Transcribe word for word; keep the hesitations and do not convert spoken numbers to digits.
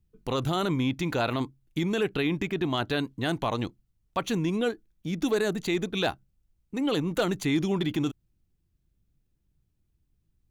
പ്രധാന മീറ്റിംഗ് കാരണം ഇന്നലെ ട്രെയിൻ ടിക്കറ്റ് മാറ്റാൻ ഞാൻ പറഞ്ഞു, പക്ഷേ നിങ്ങൾ ഇതുവരെ അത് ചെയ്തിട്ടില്ല. നിങ്ങൾ എന്താണ് ചെയ്തുകൊണ്ടിരിക്കുന്നത്?